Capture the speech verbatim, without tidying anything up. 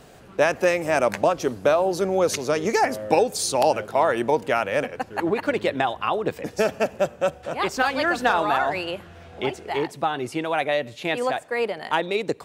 That thing had a bunch of bells and whistles. You guys both saw the car. You both got in it. We couldn't get Mel out of it. Yeah, it's not like yours now, Mel. It's, like it's Bonnie's. You know what? I got a chance. He looks great in it. I made the